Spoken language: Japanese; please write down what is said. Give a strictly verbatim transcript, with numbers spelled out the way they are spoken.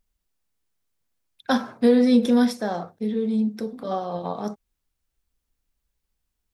あ、ベルリン行きました。ベルリンとか、あ